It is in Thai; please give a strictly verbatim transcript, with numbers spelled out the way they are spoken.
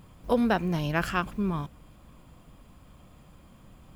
อมแบบไหนล่ะคะคุณหมอ